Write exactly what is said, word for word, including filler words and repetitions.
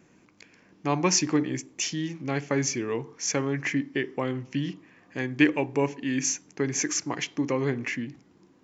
number sequence is T nine five zero seven three eight one V and date of birth is twenty six March two thousand and three